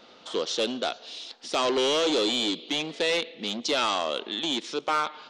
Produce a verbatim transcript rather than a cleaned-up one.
所生的。扫罗有一嫔妃名叫利斯巴，